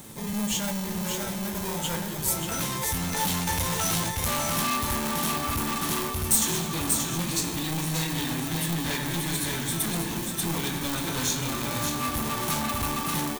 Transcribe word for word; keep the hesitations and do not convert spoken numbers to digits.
Yumuşak yumuşak olacak gibisinden. Çocuklarımız çözmek için elimizden gelen bütün gayreti gösteriyoruz. Tüm öğretmen arkadaşlarımla.